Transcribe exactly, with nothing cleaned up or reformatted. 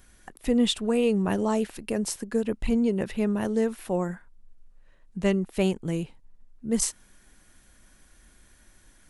I finished weighing my life against the good opinion of him I live for. Then faintly, Miss